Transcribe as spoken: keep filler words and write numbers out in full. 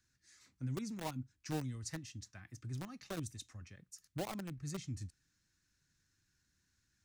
And the reason why I'm drawing your attention to that is because when I close this project, what I'm in a position to do